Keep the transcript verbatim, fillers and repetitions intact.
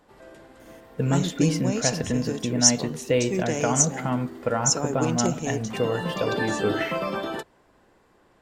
The most recent presidents of the United States are Donald Trump, Barack Obama, and George W. Bush.